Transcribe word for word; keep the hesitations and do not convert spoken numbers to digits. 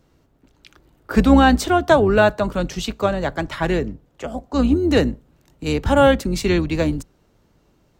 그동안 칠월달 올라왔던 그런 주식과는 약간 다른 조금 힘든 예, 팔월 증시를 우리가 이제